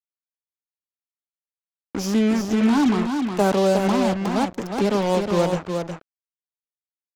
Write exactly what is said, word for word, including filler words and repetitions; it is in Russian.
Динамо второе мая двадцать первого года.